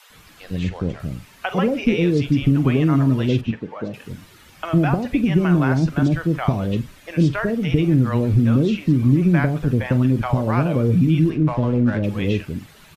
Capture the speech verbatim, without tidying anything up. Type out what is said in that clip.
in the short term. I'd like the A O C team to weigh in on a relationship question. I'm about to begin my last semester of college and have started dating a girl who knows she's moving back with her family to Colorado immediately following graduation.